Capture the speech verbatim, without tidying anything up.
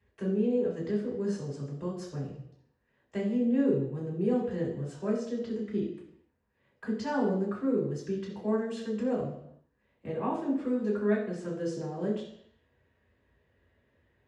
the meaning of the different whistles of the boatswain, that he knew when the meal pennant was hoisted to the peak, could tell when the crew was beat to quarters for drill, and often proved the correctness of this knowledge